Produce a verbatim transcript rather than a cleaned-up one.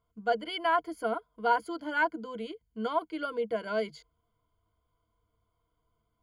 बद्रीनाथसँ वासुधराक दूरी नओ किलोमीटर अछि।